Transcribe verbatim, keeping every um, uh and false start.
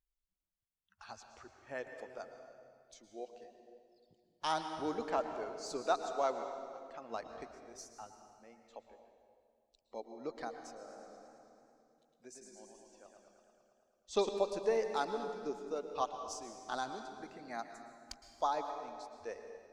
has prepared for them to walk in. And we'll look at those, so that's why we kind of like picked this as the main topic. But we'll look at uh, this in more detail. So for today, I'm going to do the third part of the series, and I'm going to be looking at five things today